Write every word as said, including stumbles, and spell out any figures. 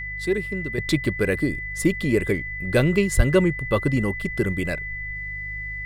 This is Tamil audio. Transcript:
சிர்ஹிந்த் வெற்றிக்குப் பிறகு, சீக்கியர்கள் கங்கை சங்கமிப்புப் பகுதி நோக்கித் திரும்பினர்.